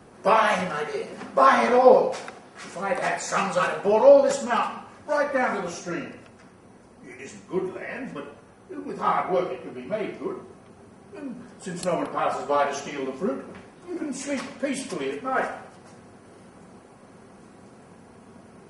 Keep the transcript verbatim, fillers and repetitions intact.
Buy, my dear, buy it all. If I'd had sons, I'd have bought all this mountain, right down to the stream. It isn't good land, but with hard work it can be made good. And since no one passes by to steal the fruit, you can sleep peacefully at night.